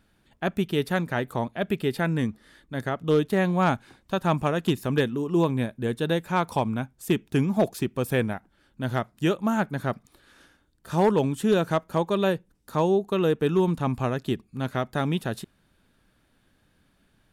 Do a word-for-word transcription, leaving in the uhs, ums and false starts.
แอปพลิเคชันขายของแอปพลิเคชันหนึ่งนะครับโดยแจ้งว่าถ้าทำภารกิจสำเร็จลุล่วงเนี่ยเดี๋ยวจะได้ค่าคอมนะ สิบถึงหกสิบเปอร์เซ็นต์ อ่ะนะครับเยอะมากนะครับเขาหลงเชื่อครับเขาก็เลยเขาก็เลยไปร่วมทำภารกิจนะครับทางมิจฉาชีพ